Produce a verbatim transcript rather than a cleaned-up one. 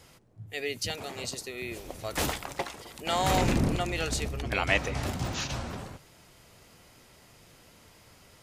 Me brichan con ese, estoy fatal. No, no miro el cifro, no. Me la mete.